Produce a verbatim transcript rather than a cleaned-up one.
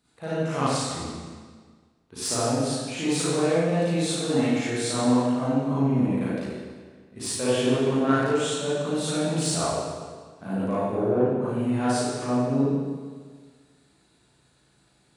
can trust him. Besides, she is aware that he is of a nature somewhat uncommunicative, especially on matters that concern himself, and above all when he has a trouble